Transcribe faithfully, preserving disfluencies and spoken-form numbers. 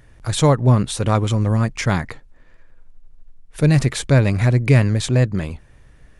I saw at once that I was on the right track. Phonetic spelling had again misled me.